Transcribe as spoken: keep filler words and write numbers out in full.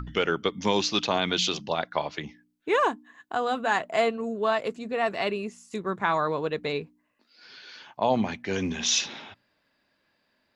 bitter, but most of the time it's just black coffee. Yeah, I love that. And what if you could have any superpower, what would it be? Oh my goodness.